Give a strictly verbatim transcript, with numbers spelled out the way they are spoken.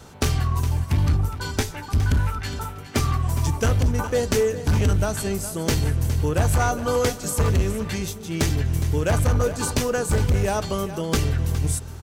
De tanto me perder, de andar sem sono, por essa noite sem nenhum destino, por essa noite escura sem que abandono.